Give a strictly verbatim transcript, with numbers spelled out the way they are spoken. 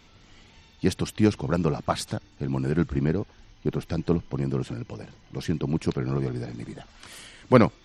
Y estos tíos cobrando la pasta, el monedero el primero, y otros tantos poniéndolos en el poder. Lo siento mucho, pero no lo voy a olvidar en mi vida. Bueno,